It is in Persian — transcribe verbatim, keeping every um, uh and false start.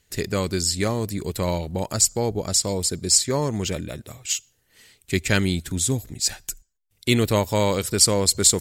تعداد زیادی اتاق با اسباب و اساس بسیار مجلل داشت که کمی تو ذوق میزد. این اتاقها اختصاص به